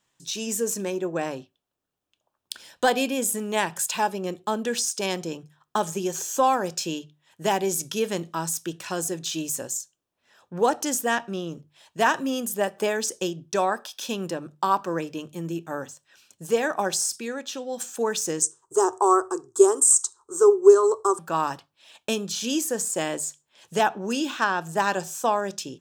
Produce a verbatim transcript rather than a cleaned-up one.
Jesus made a way. But it is next having an understanding of the authority that is given us because of Jesus. What does that mean? That means that there's a dark kingdom operating in the earth. There are spiritual forces that are against the will of God. And Jesus says that we have that authority